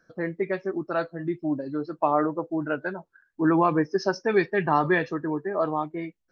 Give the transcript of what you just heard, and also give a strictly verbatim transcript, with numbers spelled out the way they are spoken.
authentic ऐसे Uttarakhandi food है, जो ऐसे पहाड़ों का फूड रहता है ना, वो लोग वहाँ बेचते, सस्ते बेचते हैं, ढाबे हैं छोटे मोटे, और वहाँ के